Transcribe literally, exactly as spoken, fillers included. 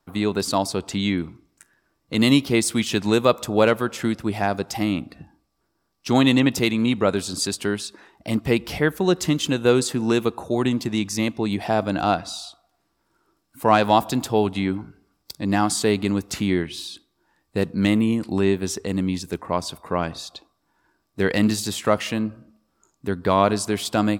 reveal this also to you. In any case, we should live up to whatever truth we have attained. Join in imitating me, brothers and sisters, and pay careful attention to those who live according to the example you have in us. For I have often told you, and now say again with tears, that many live as enemies of the cross of Christ. Their end is destruction, their God is their stomach,